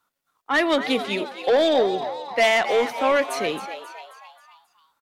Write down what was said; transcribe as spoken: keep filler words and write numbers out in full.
I will give you all their authority.